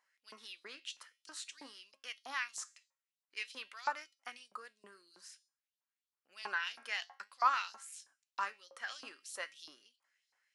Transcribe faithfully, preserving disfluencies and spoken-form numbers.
When he reached the stream, it asked if he brought it any good news. "When I get across, I will tell you," said he.